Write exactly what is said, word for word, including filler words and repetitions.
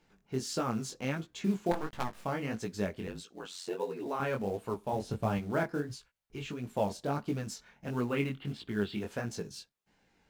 His sons and two former top finance executives were civilly liable for falsifying records, issuing false documents, and related conspiracy offenses.